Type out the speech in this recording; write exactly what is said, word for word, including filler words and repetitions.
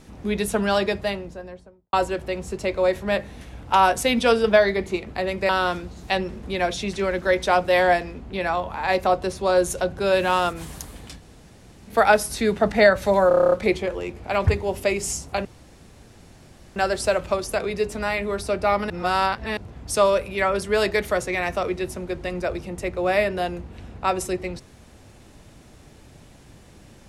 we did some really good things, and there's some positive things to take away from it. Uh, Saint Joe's is a very good team. I think they, um, and, you know, she's doing a great job there. And, you know, I thought this was a good, um, for us to prepare for Patriot League. I don't think we'll face another set of posts that we did tonight who are so dominant. So, you know, it was really good for us. Again, I thought we did some good things that we can take away. And then obviously things